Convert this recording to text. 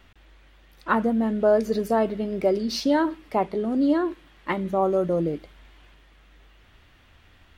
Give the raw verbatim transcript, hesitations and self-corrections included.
Other members resided in Galicia, Catalonia and Valladolid.